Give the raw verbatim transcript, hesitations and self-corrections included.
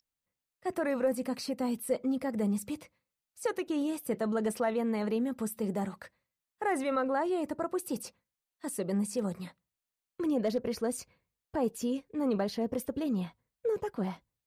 который вроде как считается никогда не спит, все-таки есть это благословенное время пустых дорог. Разве могла я это пропустить? Особенно сегодня. Мне даже пришлось пойти на небольшое преступление. Ну, такое.